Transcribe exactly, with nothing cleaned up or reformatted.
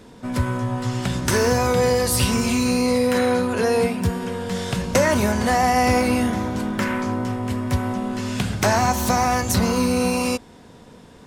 There is healing in your name. I find me